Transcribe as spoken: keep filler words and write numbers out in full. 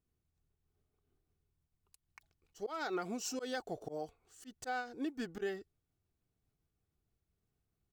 Toa a n'ahosuo yɛ kɔkɔɔ, fitaa ne bibire.